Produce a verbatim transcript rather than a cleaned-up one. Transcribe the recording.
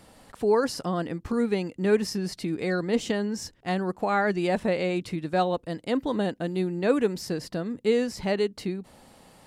force on improving notices to air missions and require the F A A to develop and implement a new NOTAM system is headed to